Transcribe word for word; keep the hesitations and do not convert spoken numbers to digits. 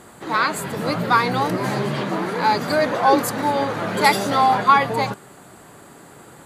Past with vinyl, uh, good old school techno, hard techno.